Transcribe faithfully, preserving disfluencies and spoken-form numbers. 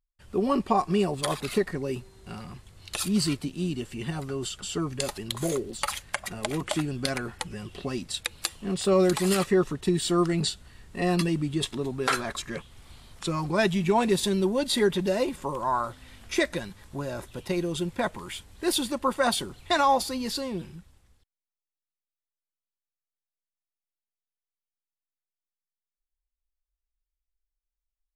The one-pot meals are particularly uh, easy to eat if you have those served up in bowls. Uh, works even better than plates. And so there's enough here for two servings and maybe just a little bit of extra. So I'm glad you joined us in the woods here today for our chicken with potatoes and peppers. This is the Professor, and I'll see you soon.